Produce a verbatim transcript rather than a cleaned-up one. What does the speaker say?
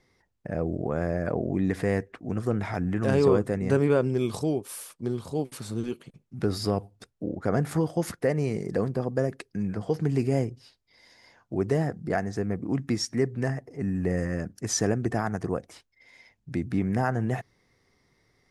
و- واللي فات، ونفضل نحلله من زوايا ايوه، ده تانية. بيبقى من الخوف، من الخوف يا صديقي. بالظبط. وكمان في خوف تاني لو انت واخد بالك، ان الخوف من اللي جاي، وده يعني زي ما بيقول بيسلبنا ال- السلام بتاعنا دلوقتي، بي- بيمنعنا ان احنا